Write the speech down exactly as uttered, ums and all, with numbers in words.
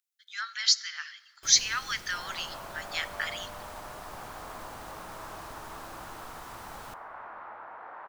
Joan bestera, ikusi hau eta hori, baina ari.